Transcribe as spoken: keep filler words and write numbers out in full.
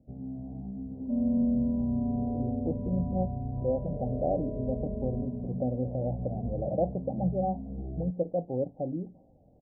Después tú mismo te vas a encantar y vas a poder disfrutar de esa gastronomía. La verdad es que estamos ya muy cerca de poder salir